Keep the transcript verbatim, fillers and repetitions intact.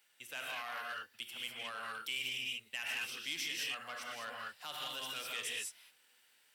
that are becoming more gaining national distribution are much more health wellness focused.